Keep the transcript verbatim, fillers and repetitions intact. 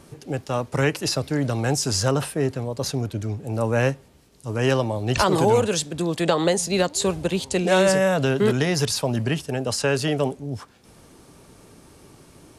Met dat project is natuurlijk dat mensen zelf weten wat ze moeten doen. En dat wij, dat wij helemaal niks moeten doen. Aanhoorders bedoelt u dan? Mensen die dat soort berichten lezen? Ja, ja, ja de, hm. de lezers van die berichten. Hè, dat zij zien van... Oeh,